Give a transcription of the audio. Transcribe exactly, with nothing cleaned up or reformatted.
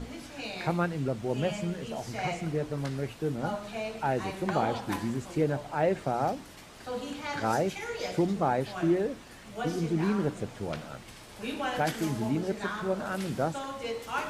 Kann man im Labor messen, ist auch ein Kassenwert, wenn man möchte. Ne? Also zum Beispiel dieses T N F-Alpha greift zum Beispiel die Insulinrezeptoren an. Greift die Insulinrezeptoren an und das